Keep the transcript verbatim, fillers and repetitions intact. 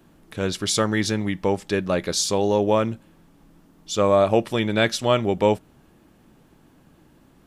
because for some reason we both did like a solo one. So uh, hopefully in the next one we'll both